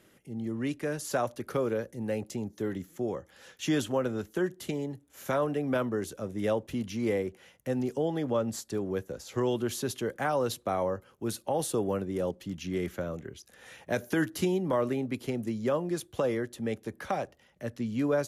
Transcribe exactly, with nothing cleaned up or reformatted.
in Eureka, South Dakota in nineteen thirty-four. She is one of the thirteen founding members of the L P G A and the only one still with us. Her older sister, Alice Bauer, was also one of the L P G A founders. At thirteen, Marlene became the youngest player to make the cut at the U S